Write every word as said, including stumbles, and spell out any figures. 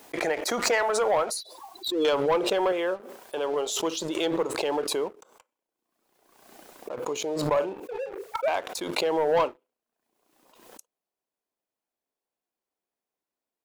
We connect two cameras at once. So you have one camera here, and then we're going to switch to the input of camera two by pushing this button back to camera one.